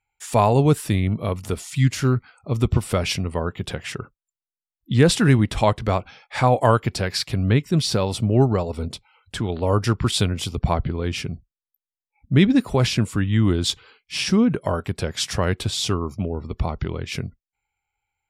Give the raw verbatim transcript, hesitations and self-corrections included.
follow a theme of the future of the profession of architecture. Yesterday, we talked about how architects can make themselves more relevant to a larger percentage of the population. Maybe the question for you is, should architects try to serve more of the population?